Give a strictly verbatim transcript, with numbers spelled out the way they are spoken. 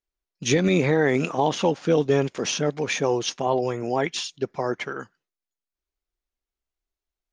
Jimmy Herring also filled in for several shows following White's departure.